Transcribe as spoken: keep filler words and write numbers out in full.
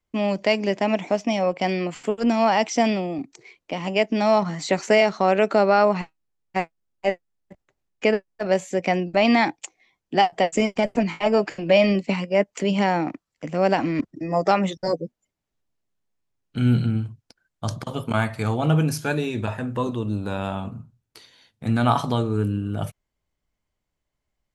اسمه تاج لتامر حسني. هو كان المفروض ان هو اكشن وكحاجات ان هو شخصية خارقة بقى وحاجات كده، بس كان باينة لا تمثيل كان أحسن حاجة، وكان باين في حاجات فيها اللي هو لا م- الموضوع مش ضابط. امم اتفق معاك. هو انا بالنسبه لي بحب برضو ال- ان انا احضر الافلام